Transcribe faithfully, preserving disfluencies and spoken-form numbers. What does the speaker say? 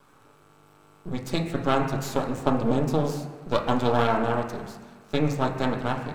We take for granted certain fundamentals that underlie our narratives, things like demographics.